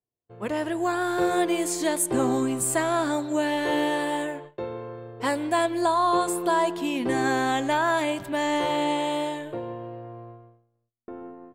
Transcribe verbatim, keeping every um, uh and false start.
where everyone is just going somewhere, and I'm lost like in a nightmare.